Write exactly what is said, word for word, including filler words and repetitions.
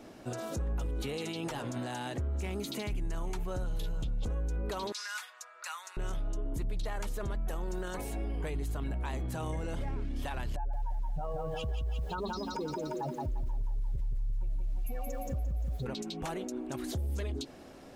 Auf jeden Gammler, the gang is taking over. Gonna, gonna, zippy dollars on my donuts. Greatest, I'm the Ayatollah. Shala, shala, to the party, now it's spinning.